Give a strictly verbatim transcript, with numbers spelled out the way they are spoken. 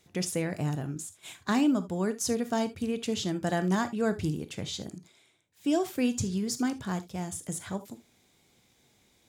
Doctor Sarah Adams. I am a board-certified pediatrician, but I'm not your pediatrician. Feel free to use my podcast as helpful